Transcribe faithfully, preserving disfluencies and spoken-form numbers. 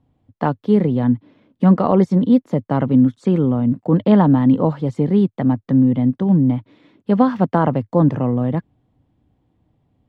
kirjoittaa kirjan, jonka olisin itse tarvinnut silloin, kun elämääni ohjasi riittämättömyyden tunne ja vahva tarve kontrolloida